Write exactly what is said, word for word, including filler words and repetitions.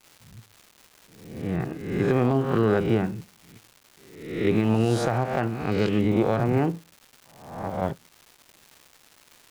Ya, itu memang perlu latihan. Ingin mengusahakan agar menjadi orang yang